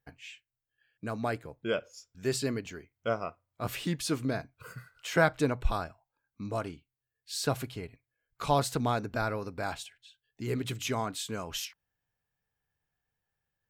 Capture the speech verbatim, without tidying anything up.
Now, Michael. Yes. This imagery uh-huh. of heaps of men trapped in a pile, muddy, suffocating, calls to mind the Battle of the Bastards. The image of Jon Snow.